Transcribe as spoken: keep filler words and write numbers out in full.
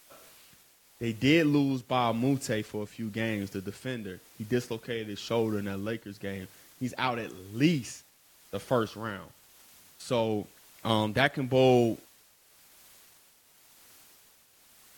they did lose Bob Moute for a few games, the defender. He dislocated his shoulder in that Lakers game. He's out at least the first round. So um, that can bode